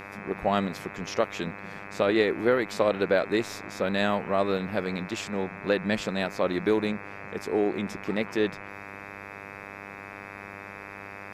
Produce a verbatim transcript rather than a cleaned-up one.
requirements for construction. So yeah, very excited about this. So now, rather than having additional lead mesh on the outside of your building, it's all interconnected.